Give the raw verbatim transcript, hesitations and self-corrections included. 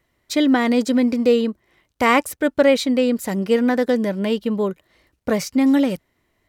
financial മാനേജ്മെൻറിൻറെയും tax പ്രിപ്പറേഷൻറെയും സങ്കീർണതകൾ നിർണ്ണയിക്കുമ്പോൾ പ്രശ്നങ്ങൾ